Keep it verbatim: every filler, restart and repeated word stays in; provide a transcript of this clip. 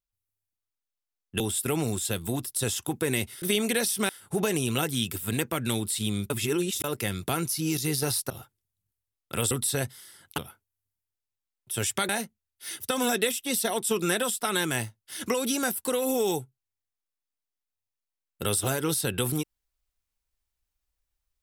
Do stromů se vůdce skupiny Vím, kde jsme, hubený mladík v nepadnoucím v žilých velkém pancíři zastal. Rozhodl se, což pak ne? V tomhle dešti se odsud nedostaneme. Bloudíme v kruhu. Rozhlédl se dovnitř.